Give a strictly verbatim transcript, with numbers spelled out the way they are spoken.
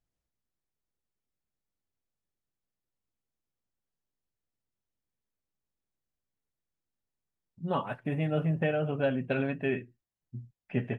No, es que siendo sinceros, o sea, literalmente que te